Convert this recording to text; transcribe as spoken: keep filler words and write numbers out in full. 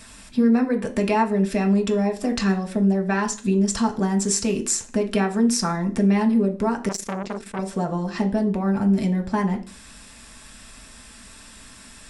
He remembered that the Gavrin family derived their title from their vast Venusthat lands estates, that Gavrin Sarn, the man who had brought this thing to the fourth level, had been born on the inner planet.